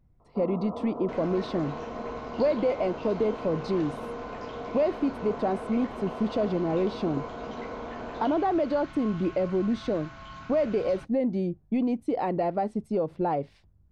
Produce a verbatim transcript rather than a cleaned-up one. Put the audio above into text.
hereditary information wey dey encoded for genes wey fit dey transmit to future generations. Another major theme be evolution wey dey explain the unity and diversity of life.